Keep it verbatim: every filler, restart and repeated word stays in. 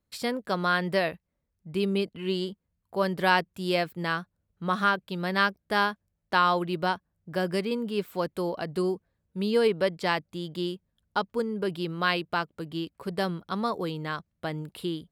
Action commander Dmitry ꯀꯣꯟꯗ꯭ꯔꯥꯇꯤꯌꯦꯚꯅ ꯃꯍꯥꯛꯀꯤ ꯃꯅꯥꯛꯇ ꯇꯥꯎꯔꯤꯕ ꯒagarinꯒꯤ photo ꯑꯗꯨ ꯃꯤꯑꯣꯏꯕ ꯖꯥꯇꯤꯒꯤ ꯑꯄꯨꯟꯕꯒꯤ ꯃꯥꯏꯄꯥꯛꯄꯒꯤ ꯈꯨꯗꯝ ꯑꯃ ꯑꯣꯏꯅ ꯄꯟꯈꯤ꯫